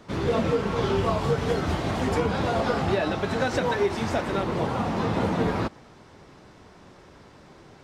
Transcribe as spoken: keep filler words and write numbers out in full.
Yeah, lepas tu kan siap tak A C, start senang.